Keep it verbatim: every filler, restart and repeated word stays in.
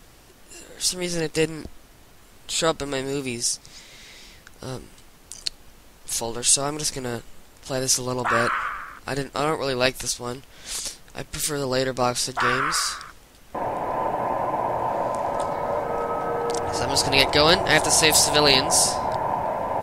for some reason it didn't show up in my movies um, folder, so I'm just gonna play this a little bit. I didn't. I don't really like this one. I prefer the later Boxhead games. So I'm just gonna get going. I have to save civilians.